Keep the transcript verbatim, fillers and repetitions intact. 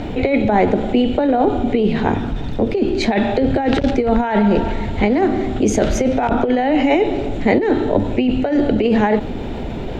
by the people of Bihar. Okay okay, Chhath का जो त्योहार है है ना, ये सबसे पॉपुलर है है ना, और पीपल बिहार